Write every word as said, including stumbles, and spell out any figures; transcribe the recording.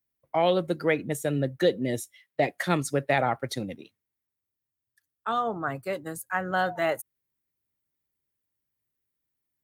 all of the greatness and the goodness that comes with that opportunity. Oh my goodness. I love that.